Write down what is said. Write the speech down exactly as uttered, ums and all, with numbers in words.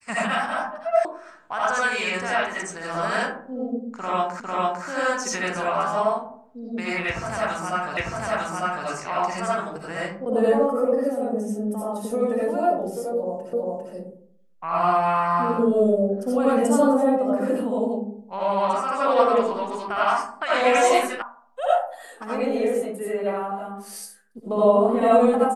완전히 은퇴할 때쯤 되면은 응, 그런 그런 큰 집에 들어가서 응. 매일매일 파티하면서 사는 거지. 파티하면서 사는 거지. 아, 괜찮은 거 같은데? 어, 내가 그렇게 살면 진짜 죽을 때 후회가 없을 것 같아, 것 같아. 아, 오, 정말 괜찮은 삶이다, 그거. 어, 상상만으로도 너무 좋다. 이럴 수 어, 있지. 당연히 이럴 수 있지. 야, 너 야물 딱